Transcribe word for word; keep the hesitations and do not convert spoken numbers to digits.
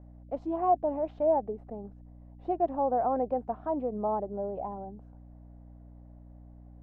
If she had but her share of these things, she could hold her own against a hundred Maud and Lily Allens.